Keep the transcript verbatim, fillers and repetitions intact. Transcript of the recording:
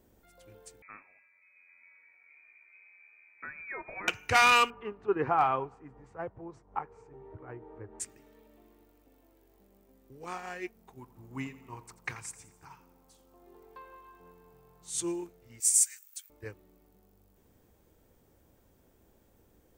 twenty. Come into the house, his disciples asked him privately, why could we not cast it out? So he said to them,